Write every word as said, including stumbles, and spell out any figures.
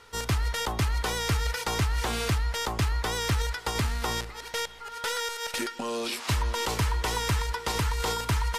Get much.